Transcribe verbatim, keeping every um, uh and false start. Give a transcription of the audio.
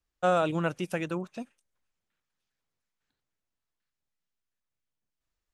¿Algún artista que te guste?